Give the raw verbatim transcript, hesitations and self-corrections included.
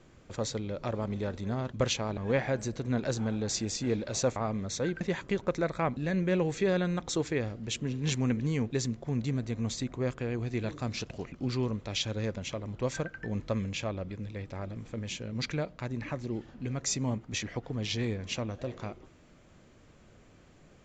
فاصل أربعة مليار دينار برشا على واحد. زادتنا الأزمة السياسية للأسف عام صعيب. هذه حقيقة الأرقام لا نبالغوا فيها لا نقصوا فيها. باش نجموا نبنيو لازم يكون ديما دياغنوستيك واقعي، وهذه الأرقام شو تقول. الأجور نتاع الشهر هذا إن شاء الله متوفرة ونطمن إن شاء الله بإذن الله تعالى ما فماش مشكلة. قاعدين نحضروا لو ماكسيموم باش الحكومة الجاية إن شاء الله تلقى